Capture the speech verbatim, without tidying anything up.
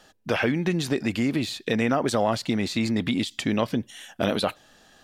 the houndings that they gave us, and then that was the last game of the season. They beat us two nothing, and it was a